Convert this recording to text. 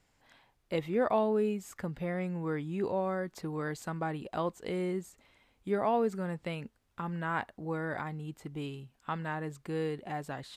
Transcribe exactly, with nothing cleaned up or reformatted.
If you're always comparing where you are to where somebody else is, you're always going to think, I'm not where I need to be. I'm not as good as I